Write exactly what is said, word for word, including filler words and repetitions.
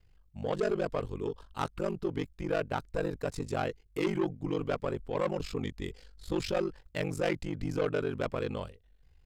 মজার ব্যাপার হল, আক্রান্ত ব্যক্তিরা ডাক্তারের কাছে যায় এই রোগগুলোর ব্যাপারে পরামর্শ নিতে, সোশ্যাল অ্যাংজাইটি ডিসঅর্ডারের ব্যাপারে নয়